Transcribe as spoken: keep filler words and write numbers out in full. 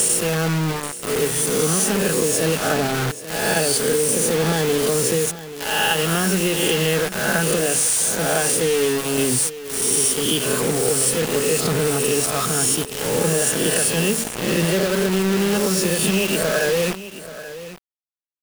sean, pues, no sean perjudiciales para, para la supervivencia del ser humano. Entonces, además de tener tanto las bases y como conocer por qué estos materiales trabajan así, como las aplicaciones, tendría que haber también una consideración ética para ver